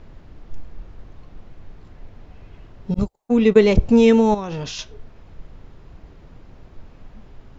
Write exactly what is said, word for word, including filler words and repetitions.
ну хули блять не можешь